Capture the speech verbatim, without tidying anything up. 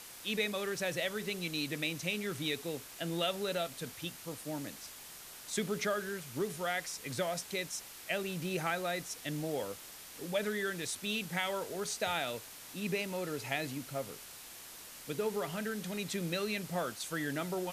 eBay Motors has everything you need to maintain your vehicle and level it up to peak performance. Superchargers, roof racks, exhaust kits, L E D highlights, and more. Whether you're into speed, power, or style, eBay Motors has you covered. With over one hundred twenty-two million parts for your number one